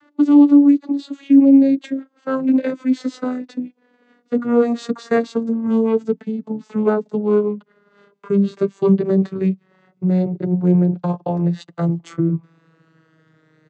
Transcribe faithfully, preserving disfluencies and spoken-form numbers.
With all the weakness of human nature found in every society, the growing success of the rule of the people throughout the world proves that fundamentally men and women are honest and true.